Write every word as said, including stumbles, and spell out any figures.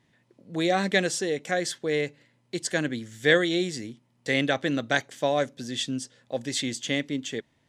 we are going to see a case where it's going to be very easy to end up in the back five positions of this year's championship.